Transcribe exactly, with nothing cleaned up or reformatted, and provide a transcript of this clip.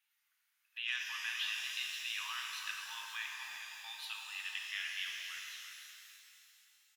The aforementioned Into the Arms and the Long Way Home also landed Academy Awards.